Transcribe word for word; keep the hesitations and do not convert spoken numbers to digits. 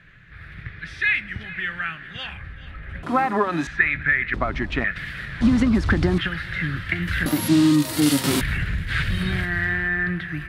A shame you won't be around long. Glad we're on the same page about your chances. Using his credentials to enter the game's database. And we